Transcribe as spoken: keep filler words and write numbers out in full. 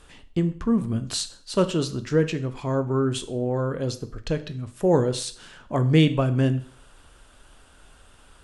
Improvements, such as the dredging of harbors or as the protecting of forests, are made by men